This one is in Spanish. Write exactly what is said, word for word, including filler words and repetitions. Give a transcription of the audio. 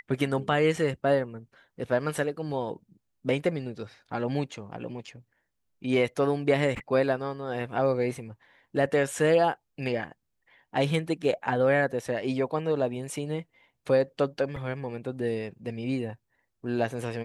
Porque no parece de Spider-Man. Spider-Man sale como veinte minutos, a lo mucho, a lo mucho. Y es todo un viaje de escuela, no, no, es algo rarísimo. La tercera, mira, hay gente que adora la tercera. Y yo cuando la vi en cine fue todos los mejores momentos de, de mi vida. La sensación